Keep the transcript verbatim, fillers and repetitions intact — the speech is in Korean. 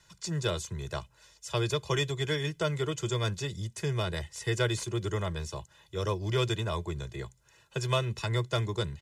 확진자 수입니다. 사회적 거리두기를 일 단계로 조정한 지 이틀 만에 세 자릿수로 늘어나면서 여러 우려들이 나오고 있는데요. 하지만 방역당국은